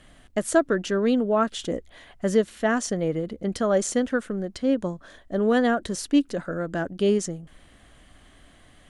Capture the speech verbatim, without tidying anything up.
At supper, Jerrine watched it, as if fascinated, until I sent her from the table and went out to speak to her about gazing.